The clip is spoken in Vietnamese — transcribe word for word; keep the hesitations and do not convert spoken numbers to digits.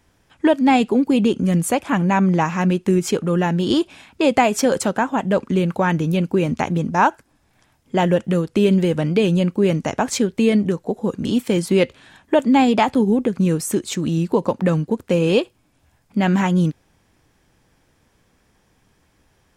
Luật này cũng quy định ngân sách hàng năm là hai mươi tư triệu đô la Mỹ để tài trợ cho các hoạt động liên quan đến nhân quyền tại miền Bắc. Là luật đầu tiên về vấn đề nhân quyền tại Bắc Triều Tiên được Quốc hội Mỹ phê duyệt, luật này đã thu hút được nhiều sự chú ý của cộng đồng quốc tế. Năm hai nghìn